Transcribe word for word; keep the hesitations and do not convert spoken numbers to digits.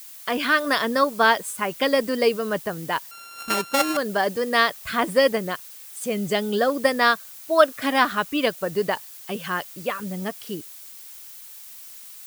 ꯑꯩꯍꯥꯛꯅ ꯑꯅꯧꯕ ꯁꯥꯏꯀꯜ ꯑꯗꯨ ꯂꯩꯕ ꯃꯇꯝꯗ ꯁꯥꯏꯀꯜ ꯌꯣꯟꯕ ꯑꯗꯨꯅ ꯊꯥꯖꯗꯅ ꯁꯦꯟꯖꯪ ꯂꯧꯗꯅ ꯄꯣꯠ ꯈꯔ ꯍꯥꯞꯄꯤꯔꯛꯄꯗꯨꯗ ꯑꯩꯍꯥꯛ ꯌꯥꯝꯅ ꯉꯛꯈꯤ ꯫